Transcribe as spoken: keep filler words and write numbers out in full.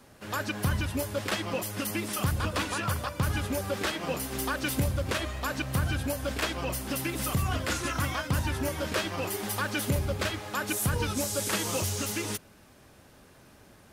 I just, I just want the paper, the visa, the visa. I just want the paper. I just want the paper. I just, I just want the paper, the visa. I, I just want the paper. I just want the paper. I just, I just want the paper, the visa.